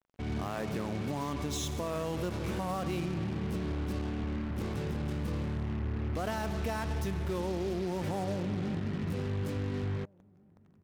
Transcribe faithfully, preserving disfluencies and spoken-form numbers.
I don't want to spoil the party, but I've got to go home.